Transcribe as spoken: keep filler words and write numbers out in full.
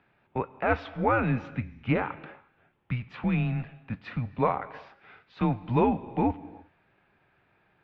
Well, S one is the gap between the two blocks. So both